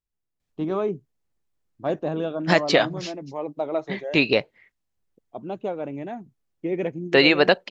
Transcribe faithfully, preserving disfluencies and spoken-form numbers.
ठीक है भाई। भाई तहलका करने वाला अच्छा हूँ मैं, मैंने बहुत तगड़ा सोचा है। ठीक है। अपना क्या करेंगे ना, केक रखेंगे तो क्या ये क्या? बता,